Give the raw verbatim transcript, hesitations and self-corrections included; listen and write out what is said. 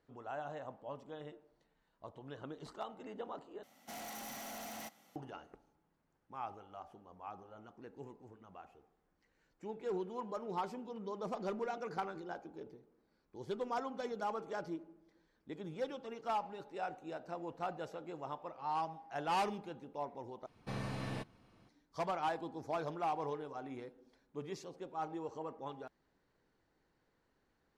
बुलाया है, हम पहुंच गए हैं और तुमने हमें इस काम के लिए जमा किया। उठ जाए माअज़ल्लाह सुम्मा माअज़ल्लाह, नक़्ल कुफ्र कुफ्र नबाशत। चूंकि हुजूर बनु हाशिम को दो दफा घर बुलाकर खाना खिला चुके थे तो उसे तो मालूम था ये दावत क्या थी, लेकिन ये जो तरीका आपने इख्तियार किया था वो था जैसा कि वहां पर आम अलार्म के तौर पर होता, खबर आए कोई कोई फौज हमला आवर होने वाली है तो जिस शख्स के पास भी वो खबर पहुंच जाए